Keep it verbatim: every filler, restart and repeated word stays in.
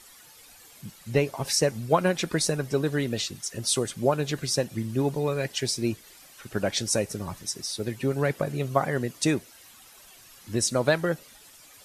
They offset one hundred percent of delivery emissions and source one hundred percent renewable electricity for production sites and offices. So they're doing right by the environment too. This November,